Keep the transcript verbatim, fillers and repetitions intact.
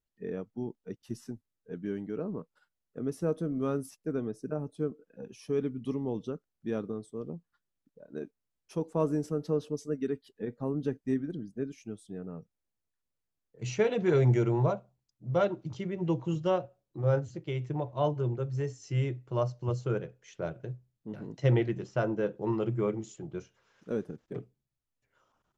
E, bu e, kesin e, bir öngörü ama ya mesela atıyorum mühendislikte de mesela atıyorum e, şöyle bir durum olacak bir yerden sonra. Yani çok fazla insan çalışmasına gerek e, kalmayacak diyebilir miyiz? Ne düşünüyorsun yani abi? E, Şöyle bir öngörüm var. Ben iki bin dokuzda mühendislik eğitimi aldığımda bize C++'ı öğretmişlerdi. Hı Yani hı. temelidir. Sen de onları görmüşsündür. Evet, evet, gördüm.